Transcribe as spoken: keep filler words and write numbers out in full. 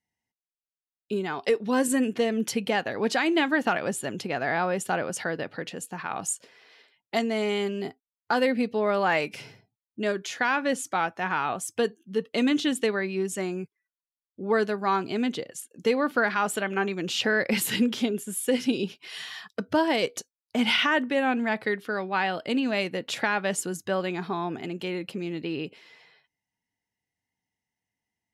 you know, it wasn't them together, which I never thought it was them together. I always thought it was her that purchased the house. And then other people were like, no, Travis bought the house, but the images they were using were the wrong images. They were for a house that I'm not even sure is in Kansas City, but it had been on record for a while anyway that Travis was building a home in a gated community